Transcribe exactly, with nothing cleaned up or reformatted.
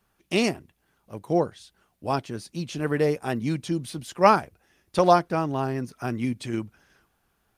And, of course, watch us each and every day on YouTube. Subscribe to Locked On Lions on YouTube.